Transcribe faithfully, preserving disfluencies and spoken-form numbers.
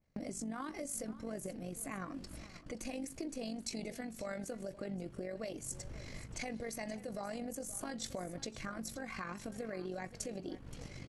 is not as simple as it may sound. The tanks contain two different forms of liquid nuclear waste. ten percent of the volume is a sludge form, which accounts for half of the radioactivity.